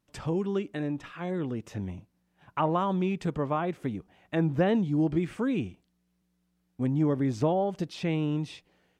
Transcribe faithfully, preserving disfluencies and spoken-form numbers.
totally and entirely to me. Allow me to provide for you, and then you will be free. When you are resolved to change,